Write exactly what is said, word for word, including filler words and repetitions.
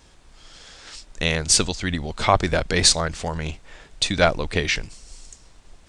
And Civil three D will copy that baseline for me to that location.